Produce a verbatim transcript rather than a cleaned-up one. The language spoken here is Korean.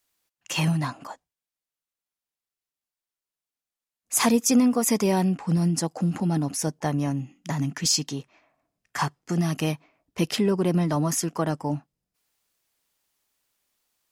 개운한 것. 살이 찌는 것에 대한 본원적 공포만 없었다면 나는 그 시기 가뿐하게 백 킬로그램을 넘었을 거라고